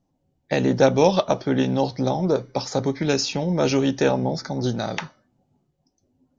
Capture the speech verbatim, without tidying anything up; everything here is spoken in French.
Elle est d'abord appelée Nordland par sa population majoritairement scandinave.